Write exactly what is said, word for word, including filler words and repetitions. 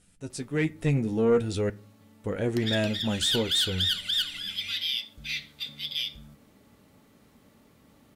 That's a great thing the Lord has ordained for every man of my sort, sir.